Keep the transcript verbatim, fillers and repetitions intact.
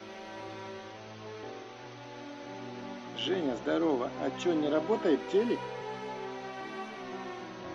Женя, здорово. А чё, не работает телек?